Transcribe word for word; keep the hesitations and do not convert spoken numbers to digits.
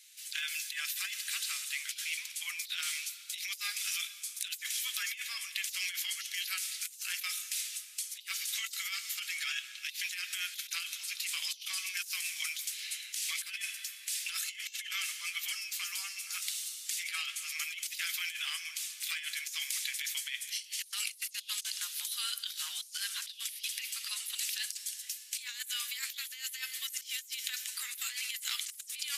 Ähm, der Veit Cutter hat den geschrieben und ähm, ich muss sagen, also als der Uwe bei mir war und den Song mir vorgespielt hat, das ist einfach, ich habe ihn kurz gehört, fand den geil. Ich finde, der hat eine total positive Ausstrahlung, der Song, und man kann ihn nach jedem Spiel hören, ob man gewonnen, verloren hat, egal. Also man legt sich einfach in den Arm und feiert den Song und den B V B. Der Song ist jetzt ja schon seit einer Woche raus. Ähm, habt ihr schon Feedback bekommen von den Fans? Ja, also wir haben schon sehr, sehr positives Feedback bekommen, vor allen Dingen jetzt auch das Video